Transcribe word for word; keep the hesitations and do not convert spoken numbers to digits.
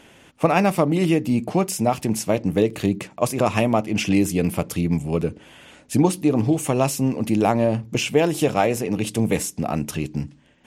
Von einer Familie, die kurz nach dem Zweiten Weltkrieg aus ihrer Heimat in Schlesien vertrieben wurde. Sie mussten ihren Hof verlassen und die lange, beschwerliche Reise in Richtung Westen antreten.